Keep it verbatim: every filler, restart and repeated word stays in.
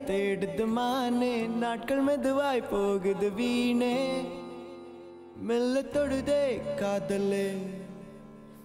தேடுது மானே நாட்கள் மெதுவாய் போகுது வீணே மெல்ல தொடுதே காதலே